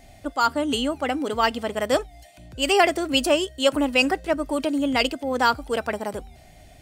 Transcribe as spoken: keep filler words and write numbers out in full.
Leo படம் உருவாகி வருகிறது. இதையடுத்து விஜய் இயக்குனர் வெங்கட் பிரபு கூட்டணியில் நடிக்கப் போவதாக கூறப்படுகிறது.